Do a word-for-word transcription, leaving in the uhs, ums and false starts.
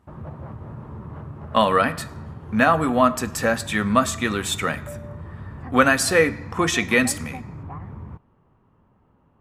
All right, now we want to test your muscular strength. When I say push against me,